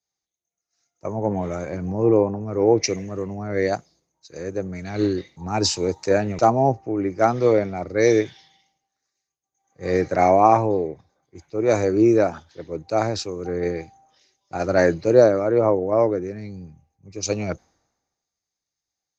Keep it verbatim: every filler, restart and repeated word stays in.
Estamos como la, el módulo número ocho, número nueve ya. Se debe terminar en marzo de este año. Estamos publicando en las redes eh, trabajo, historias de vida, reportajes sobre la trayectoria de varios abogados que tienen muchos años de